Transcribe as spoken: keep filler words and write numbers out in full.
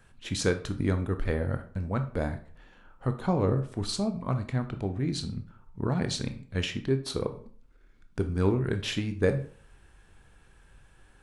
she said to the younger pair, and went back, her color, for some unaccountable reason, rising as she did so. The miller and she then